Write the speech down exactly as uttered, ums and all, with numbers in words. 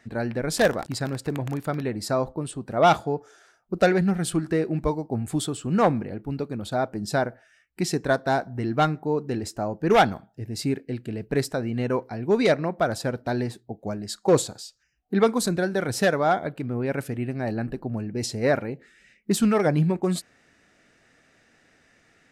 Central de Reserva. Quizá no estemos muy familiarizados con su trabajo o tal vez nos resulte un poco confuso su nombre, al punto que nos haga pensar que se trata del Banco del Estado peruano, es decir, el que le presta dinero al gobierno para hacer tales o cuales cosas. El Banco Central de Reserva, al que me voy a referir en adelante como el B C R, es un organismo con